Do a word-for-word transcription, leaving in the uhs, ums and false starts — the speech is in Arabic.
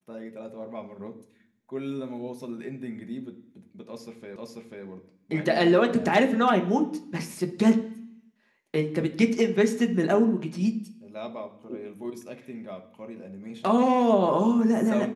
بتاعي ثلاث واربع مرات. كل لما بوصل للاندنج دي بت... بت... بتاثر فيا بتاثر فيا برضه. انت لو انت عارف ان هو هيموت بس بجد انت بتجيت انفستد من الاول وجديد. اللعبه عبقريه، الفويس اكتنج عبقري، الانيميشن اه اه لا لا لا